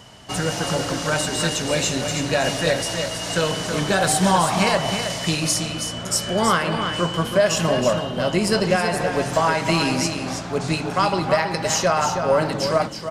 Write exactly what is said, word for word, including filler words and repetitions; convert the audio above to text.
Centrifugal compressor situation that you've got to fix. So you've got a small head piece, spline for professional work. Now these are the guys that would buy these, would be probably back at the shop or in the truck.